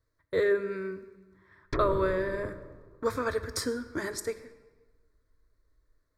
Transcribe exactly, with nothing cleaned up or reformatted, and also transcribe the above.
Øhm, og øh, hvorfor var det på tide med hans digte?